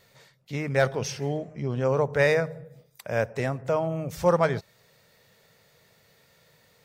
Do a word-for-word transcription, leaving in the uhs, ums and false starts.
que Mercosul e União Europeia eh, tentam formalizar.